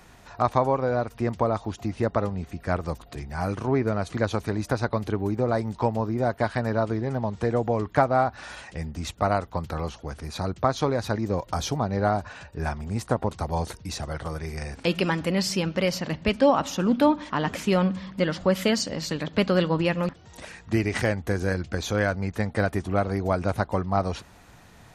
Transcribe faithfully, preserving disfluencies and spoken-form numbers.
a favor de dar tiempo a la justicia para unificar doctrina. Al ruido en las filas socialistas ha contribuido la incomodidad que ha generado Irene Montero, volcada en disparar contra los jueces. Al paso le ha salido a su manera la ministra portavoz Isabel Rodríguez. Hay que mantener siempre ese respeto absoluto a la acción de los jueces, es el respeto del Gobierno. Dirigentes del P S O E admiten que la titular de Igualdad ha colmado